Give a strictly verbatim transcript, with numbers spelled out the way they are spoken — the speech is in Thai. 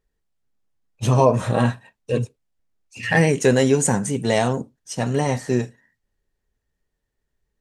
รอมาจนใช่จนอายุสามสิบแล้วแชมป์แรกคือ